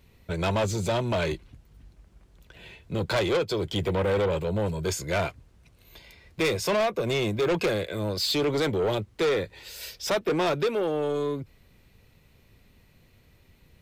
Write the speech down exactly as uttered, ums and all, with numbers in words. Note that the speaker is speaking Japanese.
ナマズ三昧の回をちょっと聞いてもらえればと思うのですが、で、その後に、で、ロケの収録全部終わって、さてまあでも、